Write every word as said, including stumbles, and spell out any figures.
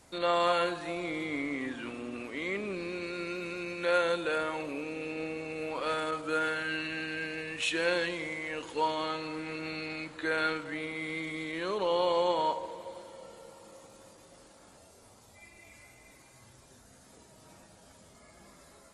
العزيز إن له أبا شيخا كبيرا